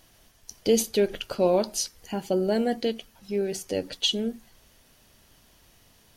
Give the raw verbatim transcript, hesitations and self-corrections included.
District courts have a limited jurisdiction.